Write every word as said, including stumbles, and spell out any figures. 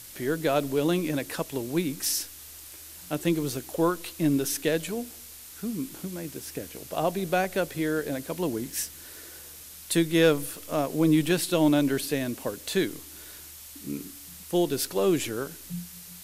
here, God willing, in a couple of weeks. I think it was a quirk in the schedule. Who, who made the schedule? I'll be back up here in a couple of weeks to give uh, When You Just Don't Understand Part two. Full disclosure,